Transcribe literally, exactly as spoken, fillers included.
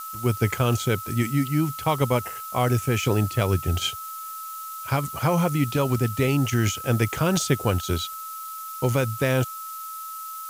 with the concept. You, you, you talk about artificial intelligence. How, how have you dealt with the dangers and the consequences of advanced